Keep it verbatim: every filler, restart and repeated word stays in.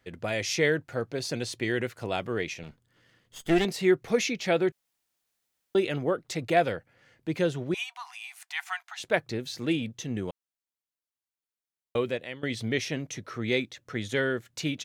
by a shared purpose and a spirit of collaboration. Students here push each other and work together because we believe different perspectives lead to new ideas. We know that Emory's mission to create, preserve, teach,